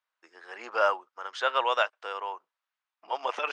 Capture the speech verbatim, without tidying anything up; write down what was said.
دي غريبة أوي، ما أنا مشغّل وضع الطيران، أومال ما طارش